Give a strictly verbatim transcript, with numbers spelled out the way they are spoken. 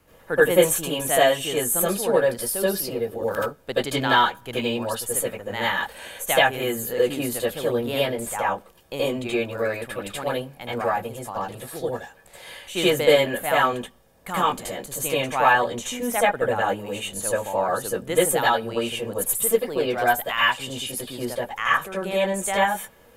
Her defense team says she has some sort of dissociative order, but did not get any more specific than that. Stout is accused of killing Gannon Stout in January of twenty twenty and driving his body to Florida. She has been found competent to stand trial in two separate evaluations so far, so this evaluation would specifically address the actions she's accused of after Gannon's death,